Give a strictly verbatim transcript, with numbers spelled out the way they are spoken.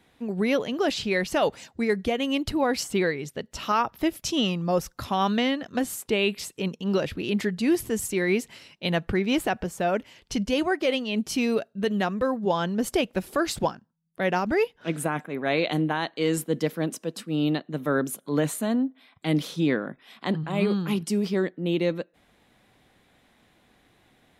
real English here. So we are getting into our series, the top fifteen most common mistakes in English. We introduced this series in a previous episode. Today we're getting into the number one mistake, the first one. Right, Aubrey? Exactly right. And that is the difference between the verbs listen and hear. And mm-hmm. I, I do hear native